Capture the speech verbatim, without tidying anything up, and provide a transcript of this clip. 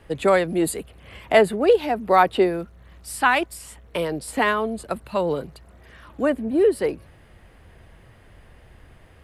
The Joy of Music, as we have brought you Sights and Sounds of Poland with music